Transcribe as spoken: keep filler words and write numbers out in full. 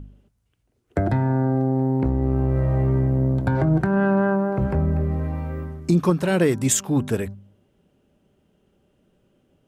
Incontrare e discutere